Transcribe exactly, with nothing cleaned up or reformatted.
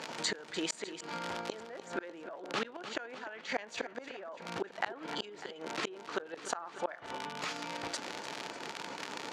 to a P C. In this video, we will show you how to transfer video without using the included software.